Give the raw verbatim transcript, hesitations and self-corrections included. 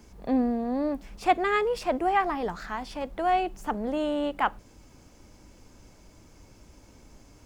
อืมเช็ดหน้านี่เช็ดด้วยอะไรเหรอคะเช็ดด้วยสำลีกับ